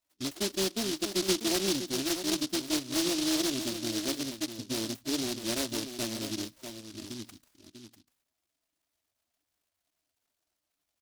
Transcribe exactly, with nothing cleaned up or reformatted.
Насколько я помню, так это в Америке. У нас люди тут в военное время так было. В один так было, расстреляли два раза и встали на дверь.